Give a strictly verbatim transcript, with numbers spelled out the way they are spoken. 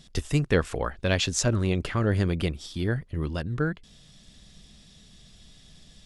To think, therefore, that I should suddenly encounter him again here in Roulettenberg?